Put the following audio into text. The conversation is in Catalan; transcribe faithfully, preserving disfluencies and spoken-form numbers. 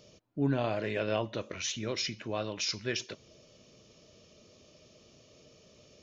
Una àrea d'alta pressió situada al sud-est.